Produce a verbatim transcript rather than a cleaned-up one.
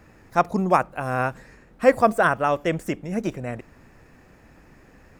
ครับคุณวัดให้ความสะอาดเราเต็มสิบนี่ให้กี่คะแนน